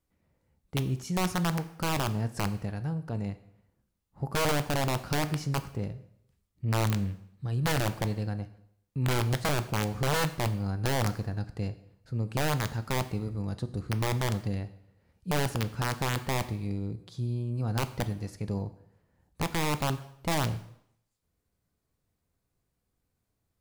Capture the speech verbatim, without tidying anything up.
で、一度その北海道のやつを見たらなんかね、他のウクレレを買う気しなくて、うん。まあ今のウクレレがね、もうもちろんこう不満点がないわけではなくて、その弦が高いっていう部分はちょっと不満なので、今すぐ買い替えたいという気にはなってるんですけど、だからといって、